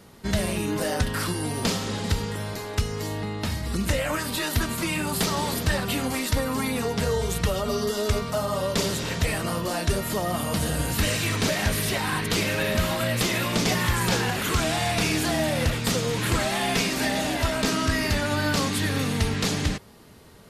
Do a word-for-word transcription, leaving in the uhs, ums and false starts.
Ain't that cool? There is just a few souls that can reach their real goals, but I love others and I like their fathers. Take your best shot, give it all that you got. So crazy, so crazy, but a little too.